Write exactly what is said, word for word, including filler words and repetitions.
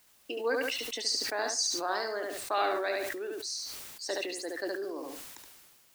He worked to suppress violent far-right groups, such as the Cagoule.